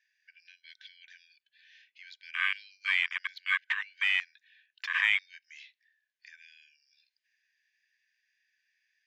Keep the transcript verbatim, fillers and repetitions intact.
And then I called him up. He was about an hour late, and him and his wife drove in to hang with me. And, um...